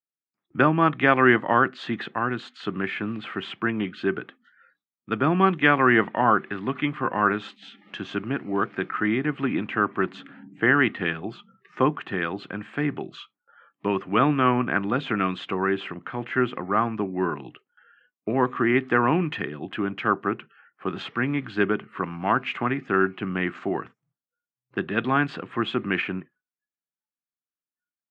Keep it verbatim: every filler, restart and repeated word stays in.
Belmont Gallery of Art seeks artist submissions for spring exhibit. The Belmont Gallery of Art is looking for artists to submit work that creatively interprets fairy tales, folk tales, and fables, both well-known and lesser-known stories from cultures around the world, or create their own tale to interpret for the spring exhibit from March twenty-third to May fourth. The deadlines for submission